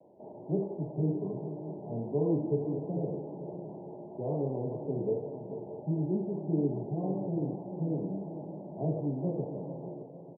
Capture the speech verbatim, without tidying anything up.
Switch the paper and very quickly finish. John went on to say that he was interested in how things change as we look at them.